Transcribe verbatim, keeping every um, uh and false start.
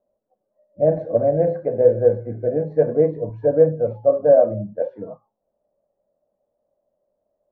Nens o nenes que des dels diferents serveis observen trastorns de l'alimentació.